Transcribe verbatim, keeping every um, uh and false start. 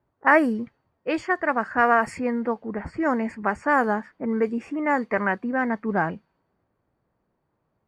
Ahí, ella trabajaba haciendo curaciones basadas en medicina alternativa natural.